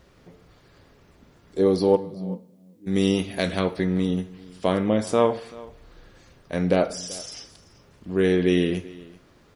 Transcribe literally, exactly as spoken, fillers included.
it was all me and helping me find myself. And that's really